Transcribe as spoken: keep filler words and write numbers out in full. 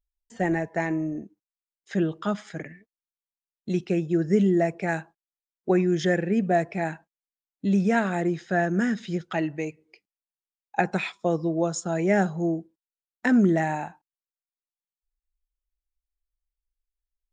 سنة في القفر لكي يذلك ويجربك ليعرف ما في قلبك، أتحفظ وصاياه أم لا؟